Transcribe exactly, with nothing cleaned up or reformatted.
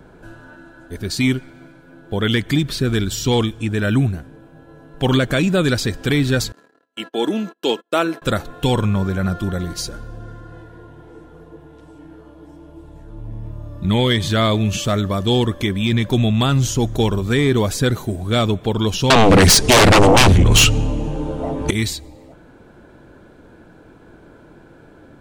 es decir, por el eclipse del Sol y de la Luna, por la caída de las estrellas y por un total trastorno de la naturaleza. No es ya un Salvador que viene como manso cordero a ser juzgado por los hombres y a redimirlos. Es